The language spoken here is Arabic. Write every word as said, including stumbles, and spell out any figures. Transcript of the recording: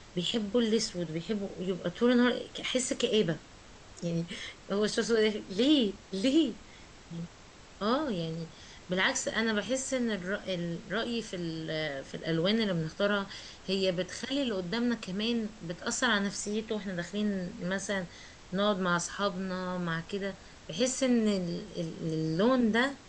بيحبوا الاسود، بيحبوا يبقى طول النهار احس كآبة يعني. هو الشخص ده ليه ليه؟ اه يعني بالعكس، انا بحس ان الرأ- الرأي في ال- في الالوان اللي بنختارها هي بتخلي اللي قدامنا كمان، بتأثر على نفسيته واحنا داخلين مثلا نقعد مع اصحابنا مع كده. بحس ان ال- ال- اللون ده